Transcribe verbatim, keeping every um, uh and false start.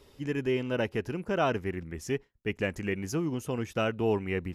bilgileri dayanılarak yatırım kararı verilmesi beklentilerinize uygun sonuçlar doğurmayabilir.